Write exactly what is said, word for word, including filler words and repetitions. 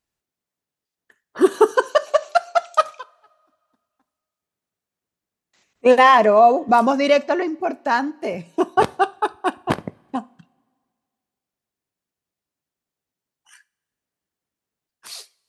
Claro, vamos directo a lo importante.